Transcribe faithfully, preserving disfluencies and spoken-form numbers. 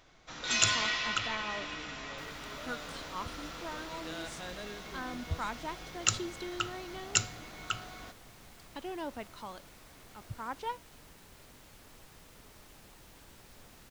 to talk about her coffee grounds um, project that she's doing right now. I don't know if I'd call it a project.